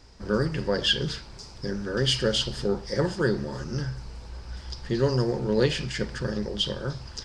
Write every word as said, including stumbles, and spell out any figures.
very divisive. They're very stressful for everyone. If you don't know what relationship triangles are,